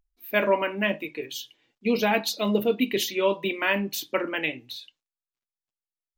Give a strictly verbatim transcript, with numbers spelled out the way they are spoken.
ferromagnètiques i usats en la fabricació d'imants permanents.